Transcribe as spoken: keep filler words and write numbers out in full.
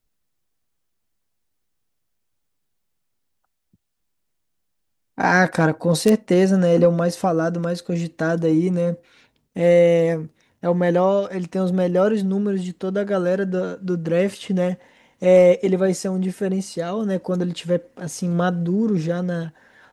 Ah, cara, com certeza, né? Ele é o mais falado, mais cogitado aí, né? É, é o melhor, ele tem os melhores números de toda a galera do, do draft, né? É, ele vai ser um diferencial, né? Quando ele tiver assim maduro já na,